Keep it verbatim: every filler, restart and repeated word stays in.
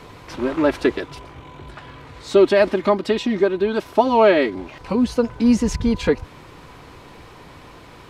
So we have a lift ticket. So to enter the competition, you got to do the following. Post an easy ski trick.